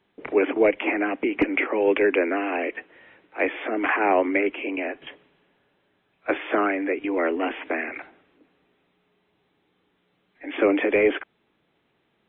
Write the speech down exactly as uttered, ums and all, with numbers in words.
with what cannot be controlled or denied by somehow making it a sign that you are less than. And so in today's